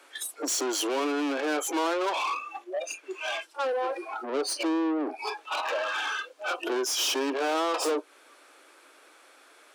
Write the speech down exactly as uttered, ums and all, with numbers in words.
This is one and a half mile. Western. There's the shade house.